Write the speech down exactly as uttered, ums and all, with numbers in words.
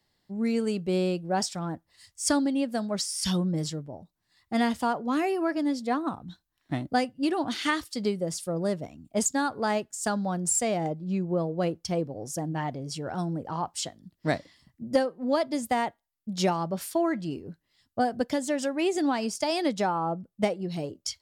really big restaurant, so many of them were so miserable. And I thought, why are you working this job? Right. Like, you don't have to do this for a living. It's not like someone said you will wait tables and that is your only option. Right. The, what does that job afford you? Well, because there's a reason why you stay in a job that you hate.